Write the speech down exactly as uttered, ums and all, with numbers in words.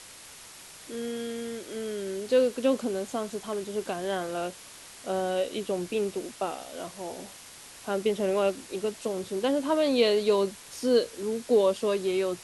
嗯嗯，这个就可能像是他们就是感染了，呃，一种病毒吧，然后他们变成另外一个重症，但是他们也有自如果说也有